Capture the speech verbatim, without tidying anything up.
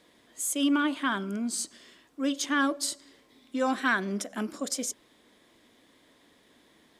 See my hands? Reach out your hand and put it